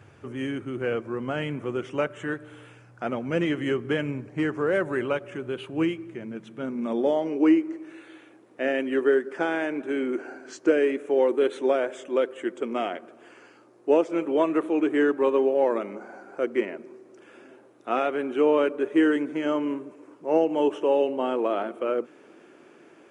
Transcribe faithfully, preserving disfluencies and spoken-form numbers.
Of you who have remained for this lecture. I know many of you have been here for every lecture this week, and it's been a long week, and you're very kind to stay for this last lecture tonight. Wasn't it wonderful to hear Brother Warren again? I've enjoyed hearing him almost all my life. I've